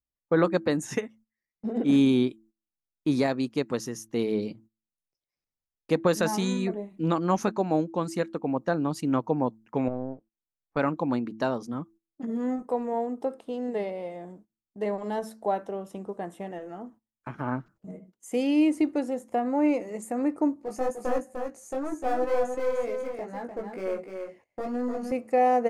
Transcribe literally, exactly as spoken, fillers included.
fue lo que pensé. Y, y ya vi que pues este, que pues no, así, hombre. no, no fue como un concierto como tal, ¿no? Sino como, como, fueron como invitados, ¿no? Mm, como un toquín de, de unas cuatro o cinco canciones, ¿no? Ajá. Sí, sí, pues está muy, está muy, o sea, está, está, está muy padre ese, ese canal porque pone música de